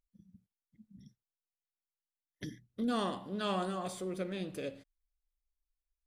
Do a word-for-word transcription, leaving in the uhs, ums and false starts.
No, no, no, assolutamente.